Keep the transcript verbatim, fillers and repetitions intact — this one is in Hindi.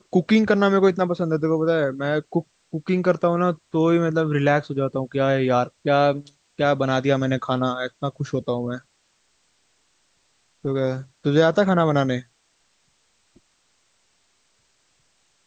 कुकिंग करना मेरे को इतना पसंद है, तेरे को पता है मैं कुक कुकिंग करता हूँ ना तो ही मतलब रिलैक्स हो जाता हूँ, क्या है यार, क्या क्या बना दिया मैंने खाना, इतना खुश होता हूँ मैं। तो क्या तुझे आता है खाना बनाने?